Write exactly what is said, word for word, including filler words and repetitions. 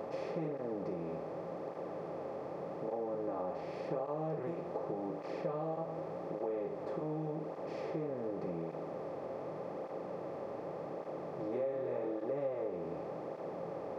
candy. Mona shari kucha wetu chindi. Yelele.